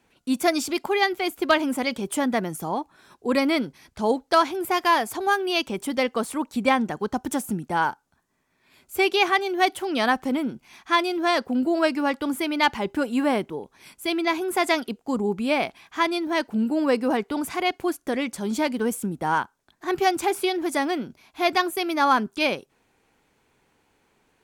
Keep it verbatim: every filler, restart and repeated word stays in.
이천이십이 코리안 페스티벌 행사를 개최한다면서 올해는 더욱더 행사가 성황리에 개최될 것으로 기대한다고 덧붙였습니다. 세계한인회 총연합회는 한인회 공공외교활동 세미나 발표 이외에도 세미나 행사장 입구 로비에 한인회 공공외교활동 사례 포스터를 전시하기도 했습니다. 한편 찰스윤 회장은 해당 세미나와 함께